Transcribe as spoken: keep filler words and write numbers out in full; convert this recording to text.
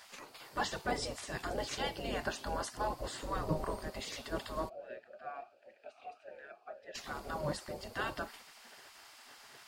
Ваша позиция. Означает ли это, что Москва усвоила урок две тысячи четвёртого года, когда непосредственная поддержка одного из кандидатов